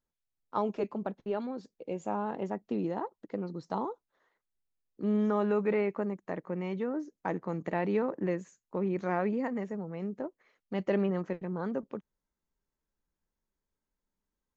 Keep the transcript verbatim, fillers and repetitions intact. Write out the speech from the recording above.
Aunque compartíamos esa, esa actividad que nos gustaba, no logré conectar con ellos, al contrario, les cogí rabia en ese momento, me terminé enfermando